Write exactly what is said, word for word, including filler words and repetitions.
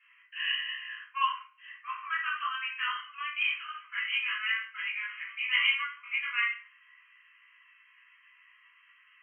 Bom, vamos começar falando então do início da Superliga, né? A Superliga Feminina e Masculina, mas